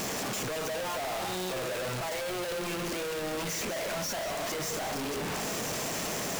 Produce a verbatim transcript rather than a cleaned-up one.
got better by learning things like outside of just studying.